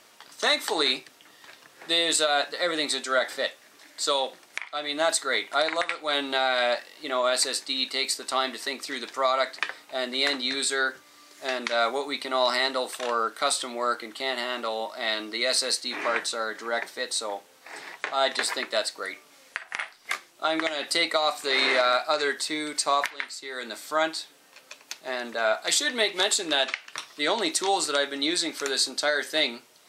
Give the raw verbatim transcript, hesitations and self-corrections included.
thankfully, there's uh, everything's a direct fit. So, I mean, that's great. I love it when, uh, you know, S S D takes the time to think through the product and the end user and uh, what we can all handle for custom work and can't handle, and the S S D parts are a direct fit, so I just think that's great. I'm going to take off the uh, other two top links here in the front, and uh, I should make mention that the only tools that I've been using for this entire thing